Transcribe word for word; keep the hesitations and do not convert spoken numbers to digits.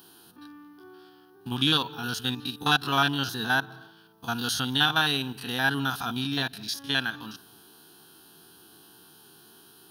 Murió a los veinticuatro años de edad cuando soñaba en crear una familia cristiana con su